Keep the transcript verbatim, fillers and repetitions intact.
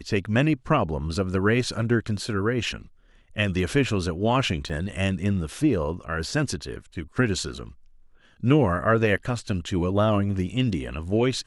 take many problems of the race under consideration, and the officials at Washington and in the field are sensitive to criticism. Nor are they accustomed to allowing the Indian a voice